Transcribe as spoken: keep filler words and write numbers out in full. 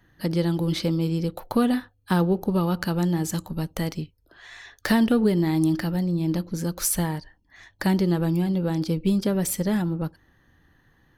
nkagira ngu nshemereire kukora ahabw'okuba wakaba naaza kuba tariyo. Kandi obwe naanye nkaba ninyenda kuza kusaara kandi na banywani bangye bingi abasiraamu